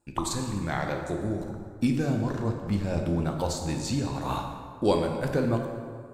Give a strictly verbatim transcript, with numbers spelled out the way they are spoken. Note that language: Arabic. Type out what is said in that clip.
تسلم على القبور إذا مرت بها دون قصد الزيارة. ومن أتى المقبرة